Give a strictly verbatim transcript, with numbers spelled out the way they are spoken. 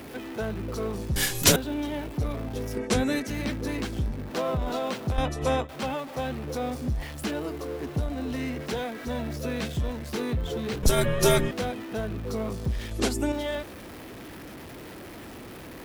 Даже мне хочется подойти и ближе. Стрелы купидона летят, но не слышу, не слышу я так, так, так далеко. Между мне